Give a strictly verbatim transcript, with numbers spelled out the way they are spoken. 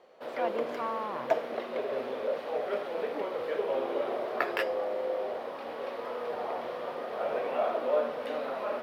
สวัสดีค่ะ